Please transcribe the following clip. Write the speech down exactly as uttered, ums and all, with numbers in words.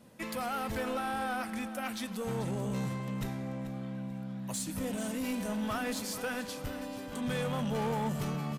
A apelar, gritar de dor, ao se ver ainda mais distante do meu amor.